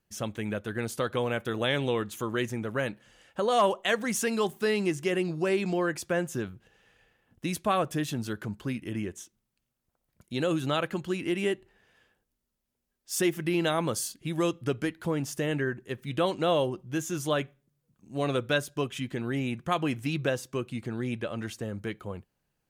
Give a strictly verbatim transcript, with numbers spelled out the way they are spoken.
something that they're going to start going after landlords for raising the rent. Hello, every single thing is getting way more expensive. These politicians are complete idiots. You know who's not a complete idiot? Saifedean Ammous. He wrote The Bitcoin Standard. If you don't know, this is like one of the best books you can read, probably the best book you can read to understand Bitcoin.